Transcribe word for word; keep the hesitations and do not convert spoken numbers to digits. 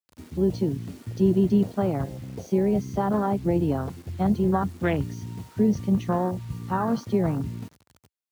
Bluetooth, D V D player, Sirius satellite radio, anti-lock brakes, cruise control, power steering.